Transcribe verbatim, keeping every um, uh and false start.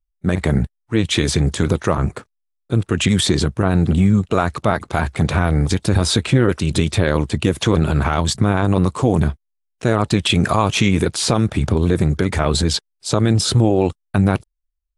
Megan reaches into the trunk and produces a brand new black backpack and hands it to her security detail to give to an unhoused man on the corner. They are teaching Archie that some people live in big houses, some in small, and that